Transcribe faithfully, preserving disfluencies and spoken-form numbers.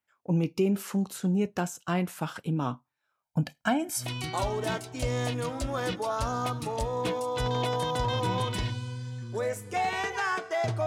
Und mit denen funktioniert das einfach immer. Und eins... Ahora tiene un nuevo amor. Pues quédate con